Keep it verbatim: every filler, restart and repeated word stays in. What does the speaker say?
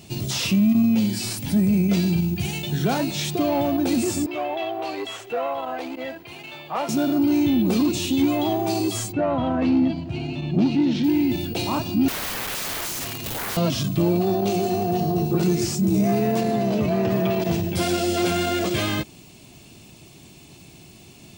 чистый. Жаль, что он весной стает, озорным ручьем станет, убежит от меня наш добрый снег.